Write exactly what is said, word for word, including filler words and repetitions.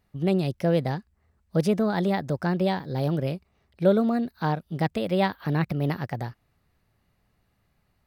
ᱵᱷᱟᱵᱽᱱᱟᱧ ᱟᱹᱭᱠᱟᱹᱣᱮᱫᱟ ᱚᱡᱮ ᱫᱚ ᱟᱞᱮᱭᱟᱜ ᱫᱚᱠᱟᱱ ᱨᱮᱭᱟᱜ ᱞᱟᱭᱚᱝ ᱨᱮ ᱞᱚᱞᱚᱢᱟᱱ ᱟᱨ ᱜᱟᱛᱮᱜ ᱨᱮᱭᱟᱜ ᱟᱱᱟᱴ ᱢᱮᱱᱟᱜ ᱟᱠᱟᱫᱟ᱾